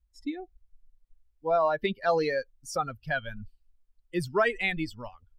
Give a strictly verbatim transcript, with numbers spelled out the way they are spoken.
Stio? Well, I think Elliot, son of Kevin, is right and he's wrong.